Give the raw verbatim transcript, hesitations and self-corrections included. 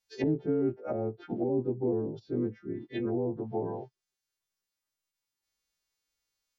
entered uh, to Waldoboro Cemetery in Waldoboro.